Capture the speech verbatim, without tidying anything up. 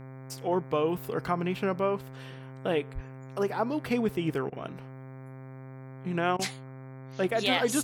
or both, or a combination of both. Like, like I'm okay with either one. You know? Like, I, yes. just, I